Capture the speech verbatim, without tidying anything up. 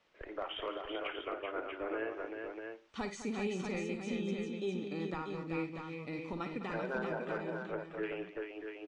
این بخش ها در خدمت رانندگان تاکسی های اینترنتی این در واقع کمک رو در واقع